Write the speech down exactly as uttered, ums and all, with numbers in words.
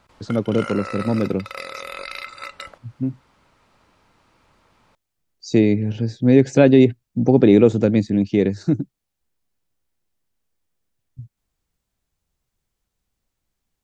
Eso me acuerdo por los termómetros. Ujú. Sí, es medio extraño y es un poco peligroso también si lo ingieres.